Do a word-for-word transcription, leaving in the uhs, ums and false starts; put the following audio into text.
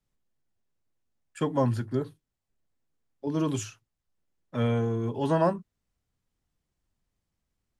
Çok mantıklı. Olur olur. Ee, O zaman